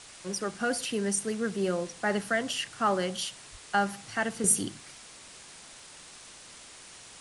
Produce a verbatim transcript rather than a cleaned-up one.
were posthumously revealed by the French College of Pataphysique.